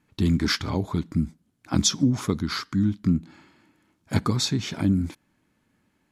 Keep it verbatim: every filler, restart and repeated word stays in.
den Gestrauchelten, ans Ufer gespülten, ergoss sich ein